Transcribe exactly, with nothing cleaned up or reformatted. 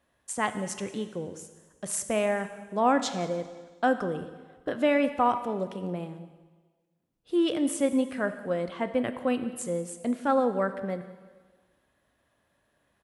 sat Mister Eagles, a spare, large-headed, ugly, but very thoughtful-looking man. He and Sidney Kirkwood had been acquaintances and fellow workmen